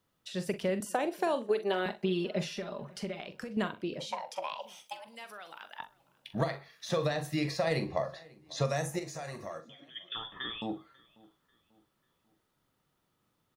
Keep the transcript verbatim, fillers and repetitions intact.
Just a kid, Seinfeld would not be a show today. Could not be a show today. They would never allow that. Right. So that's the exciting part. So that's the exciting part.